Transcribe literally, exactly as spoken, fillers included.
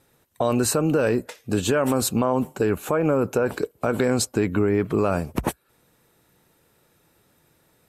On the same day, the Germans mount their final attack against the Grebbe Line.